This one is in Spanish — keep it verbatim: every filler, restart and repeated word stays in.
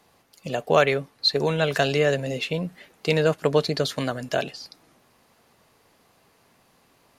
El acuario, según la Alcaldía de Medellín, tiene dos propósitos fundamentales.